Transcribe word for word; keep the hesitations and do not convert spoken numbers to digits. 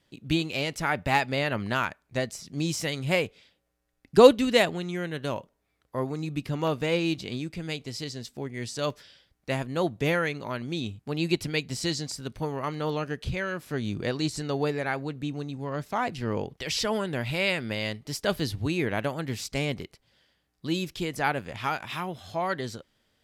being anti-Batman. I'm not. That's me saying, hey, go do that when you're an adult or when you become of age and you can make decisions for yourself that have no bearing on me. When you get to make decisions to the point where I'm no longer caring for you, at least in the way that I would be when you were a five-year-old. They're showing their hand, man. This stuff is weird. I don't understand it. Leave kids out of it. How how hard is